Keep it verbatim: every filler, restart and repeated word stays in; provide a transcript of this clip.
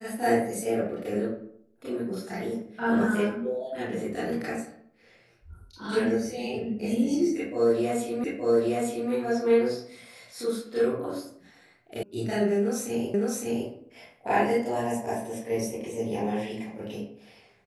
hasta desde cero, porque es lo que me gustaría, como hacer Ajá. todas las recetas en casa. Yo Ay, no sé, este, si okey. usted podría decirme podría decirme más o menos sus trucos, eh, y tal vez, no sé no sé, ¿cuál de todas las pastas cree usted que sería más rica? Porque